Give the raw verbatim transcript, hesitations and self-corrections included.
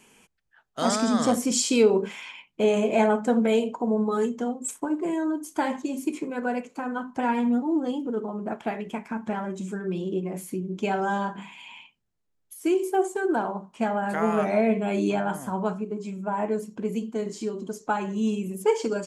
Acho que a gente Ah, assistiu é, ela também como mãe, então foi ganhando destaque esse filme agora que tá na Prime. Eu não lembro o nome da Prime, que é a Capela de Vermelho, assim, que ela sensacional, que ela cara. governa e ela Ah. salva a vida de vários representantes de outros países. Você chegou a